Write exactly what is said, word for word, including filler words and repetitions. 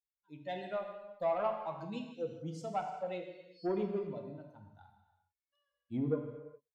इटालीर तरल अग्नि और विष बाष्प पोड़ी होई मरी न था। यूरोप